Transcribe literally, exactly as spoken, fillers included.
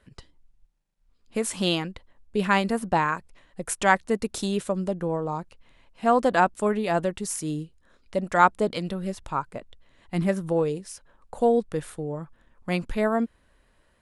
His hand, behind his back, extracted the key from the door lock, held it up for the other to see, then dropped it into his pocket, and his voice, cold before, rang param-